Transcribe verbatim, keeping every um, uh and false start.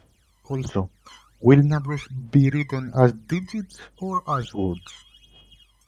Also, will numbers be written as digits or as words?